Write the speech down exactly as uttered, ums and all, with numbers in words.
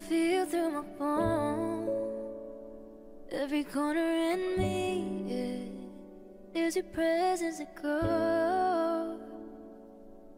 Feel through my bones, every corner in me, yeah. There's your presence that grows.